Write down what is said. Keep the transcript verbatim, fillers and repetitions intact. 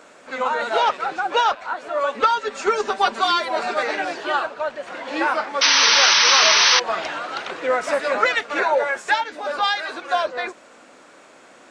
Look! Look! Know the truth of what's lying in this man! Ridicule! That is what Zionism does! They